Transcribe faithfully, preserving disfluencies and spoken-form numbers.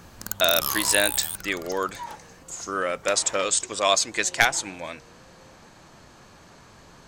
uh, present the award for uh, Best Host was awesome because Cassim won.